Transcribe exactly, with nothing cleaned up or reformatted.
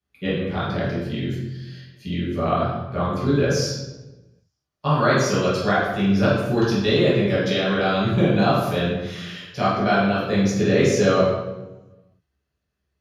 get in contact if you've if you've uh, gone through this. All right, so let's wrap things up for today. I think I've jabbered on enough and talked about enough things today. So